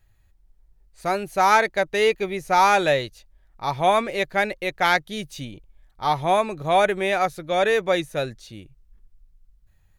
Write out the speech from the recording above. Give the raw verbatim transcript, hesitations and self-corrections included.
संसार कतेक विशाल अछि आ हम एखन एकाकी छी आ हम घरमे असगरे बैसल छी।